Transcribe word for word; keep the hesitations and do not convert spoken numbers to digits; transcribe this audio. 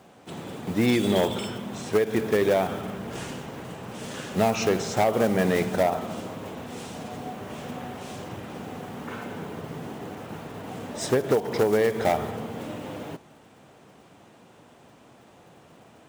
divnog svetitelja, našeg savremenika, svetog čoveka,